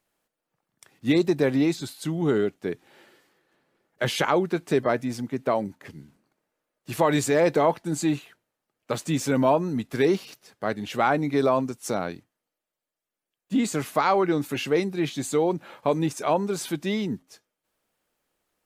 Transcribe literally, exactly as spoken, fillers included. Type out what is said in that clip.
Jeder, der Jesus zuhörte, erschauderte bei diesem Gedanken. Die Pharisäer dachten sich, dass dieser Mann mit Recht bei den Schweinen gelandet sei. Dieser faule und verschwenderische Sohn hat nichts anderes verdient.